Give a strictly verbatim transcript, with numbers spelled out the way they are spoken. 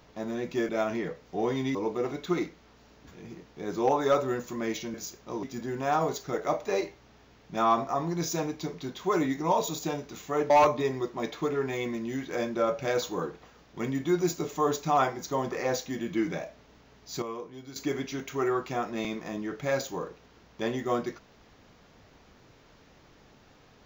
and then get down here. All you need is a little bit of a tweak. There's all the other information. All you need to do now is click update. Now I'm, I'm going to send it to, to Twitter. You can also send it to Fred logged in with my Twitter name and use and uh, password. When you do this the first time, it's going to ask you to do that. So you just give it your Twitter account name and your password. Then you're going to